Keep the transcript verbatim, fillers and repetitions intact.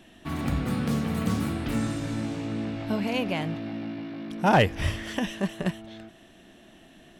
Oh, hey again. Hi.